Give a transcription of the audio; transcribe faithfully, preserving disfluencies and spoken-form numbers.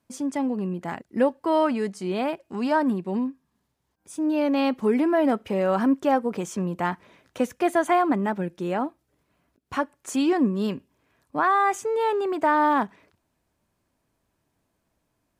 신청곡입니다. 로꼬 유주의 우연히 봄. 신예은의 볼륨을 높여요 함께하고 계십니다. 계속해서 사연 만나볼게요. 박지윤님, 와 신예은님이다.